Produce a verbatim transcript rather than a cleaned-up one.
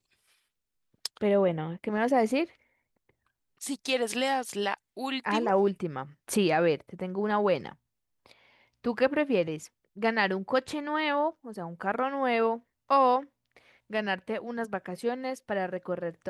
Pero bueno, ¿qué me vas a decir? Si quieres, le das la Ah, última. la última. Sí, a ver, te tengo una buena. ¿Tú qué prefieres? ¿Ganar un coche nuevo, o sea, un carro nuevo, o ganarte unas vacaciones para recorrer